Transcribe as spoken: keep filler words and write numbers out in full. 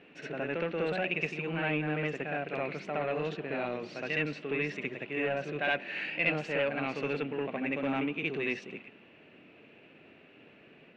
Ciutat de Tortosa i que sigui una eina més de cara per als restauradors i per als agents turístics d'aquí de la ciutat en el seu, en el seu desenvolupament econòmic i turístic.